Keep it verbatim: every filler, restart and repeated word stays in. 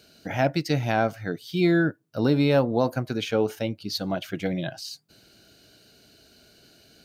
We're happy to have her here. Olivia, welcome to the show. Thank you so much for joining us.